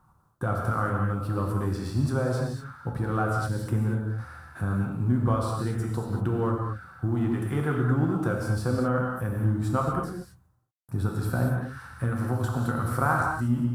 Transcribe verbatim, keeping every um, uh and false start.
David en Arjan, dankjewel voor deze zienswijze op je relaties met kinderen. Um, nu Bas, dringt het tot me door hoe je dit eerder bedoelde tijdens een seminar en nu snap ik het. Dus dat is fijn. En vervolgens komt er een vraag die